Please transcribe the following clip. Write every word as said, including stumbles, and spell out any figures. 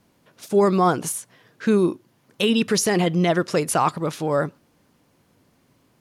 four months who eighty percent had never played soccer before.